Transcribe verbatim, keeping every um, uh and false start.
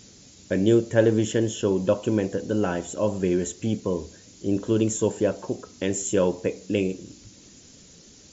A new television show documented the lives of various people, including Sophia Cooke and Seow Peck Leng.